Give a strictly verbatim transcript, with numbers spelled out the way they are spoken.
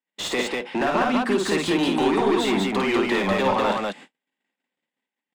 して長引く責任ご用心というテーマでお話し